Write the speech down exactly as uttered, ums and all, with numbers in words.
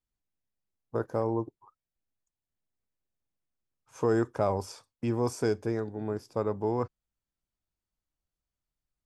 Foi aquela lou- Foi o caos. E você tem alguma história boa?